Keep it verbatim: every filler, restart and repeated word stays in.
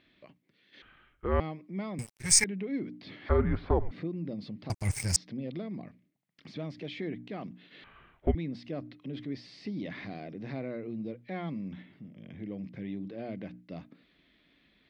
Uh, men hur ser det då ut? Här är ju samfunden som tappar flest medlemmar. Svenska kyrkan har minskat, och nu ska vi se här. Det här är under en, hur lång period är detta?